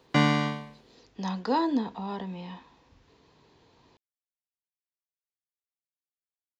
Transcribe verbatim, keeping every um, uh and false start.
ноггано армия